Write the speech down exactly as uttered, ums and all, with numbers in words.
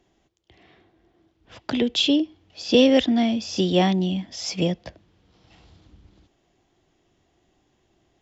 включи северное сияние свет